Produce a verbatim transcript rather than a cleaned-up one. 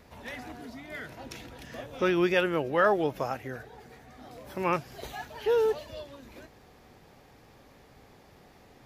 Look, we got even a werewolf out here. Come on. Shoot.